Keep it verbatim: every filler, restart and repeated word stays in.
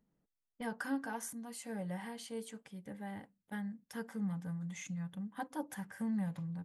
Ya kanka aslında şöyle her şey çok iyiydi ve ben takılmadığımı düşünüyordum. Hatta takılmıyordum da